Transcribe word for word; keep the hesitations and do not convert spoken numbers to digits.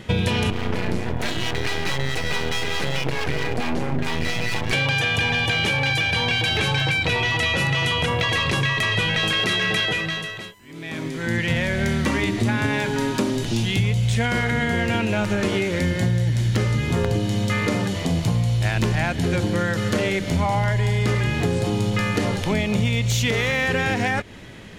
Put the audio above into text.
Remembered every time she'd turn another year, and at the birthday parties when he'd shed a happy